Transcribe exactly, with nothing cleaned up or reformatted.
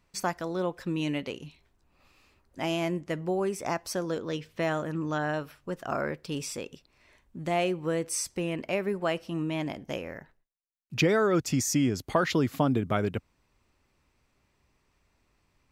It's like a little community. And the boys absolutely fell in love with R O T C. They would spend every waking minute there. J R O T C is partially funded by the Department